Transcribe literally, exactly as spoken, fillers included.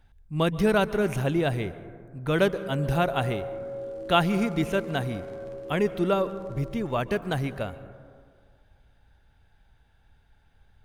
मध्यरात्र झाली आहे, गडद अंधार आहे, काहीही दिसत नाही आणि तुला भीती वाटत नाही का?